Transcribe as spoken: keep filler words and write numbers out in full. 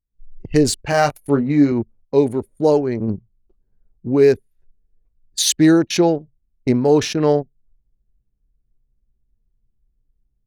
his path for you overflowing with spiritual, emotional,